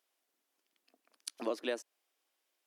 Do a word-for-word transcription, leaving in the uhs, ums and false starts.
Vad skulle jag